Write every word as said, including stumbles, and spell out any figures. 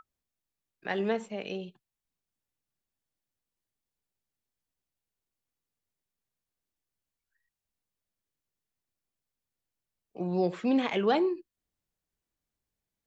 ملمسها ايه؟ وفي منها الوان؟